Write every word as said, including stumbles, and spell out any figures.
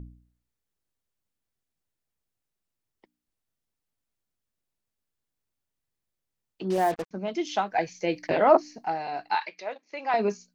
Yeah, the fermented shark I stayed clear of. Uh, I don't think I was